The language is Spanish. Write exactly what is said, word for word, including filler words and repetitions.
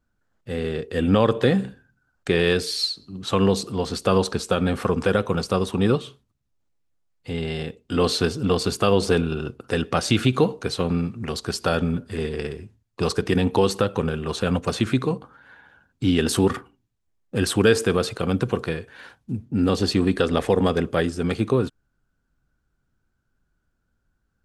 eh, el norte, que es, son los, los estados que están en frontera con Estados Unidos, eh, los, es- los estados del, del Pacífico, que son los que están, eh, los que tienen costa con el Océano Pacífico, y el sur, el sureste básicamente, porque no sé si ubicas la forma del país de México.